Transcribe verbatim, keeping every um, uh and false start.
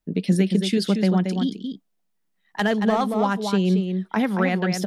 because they because can they choose what they, choose want, what they want to eat. And I, and love, I love watching, watching, I have I random, random